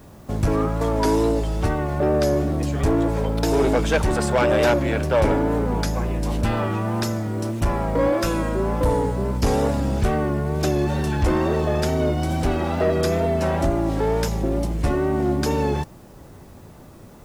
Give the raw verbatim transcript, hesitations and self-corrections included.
Kurwa, grzechu zasłania, ja pierdolę.